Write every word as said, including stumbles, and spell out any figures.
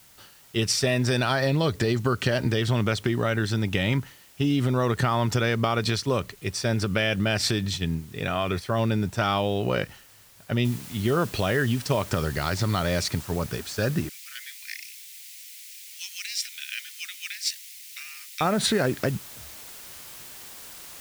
It sends and I and look, Dave Burkett, and Dave's one of the best beat writers in the game. He even wrote a column today about it. Just look, it sends a bad message, and you know they're throwing in the towel. Away. I mean, you're a player. You've talked to other guys. I'm not asking for what they've said to you. But I mean, what, what is the? I mean, what what is it? Uh, Honestly, I. I